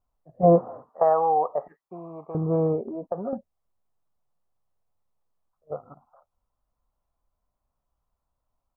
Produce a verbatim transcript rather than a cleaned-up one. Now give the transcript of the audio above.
जैसे अ, वो S S C, railway, ये सब ना। हाँ,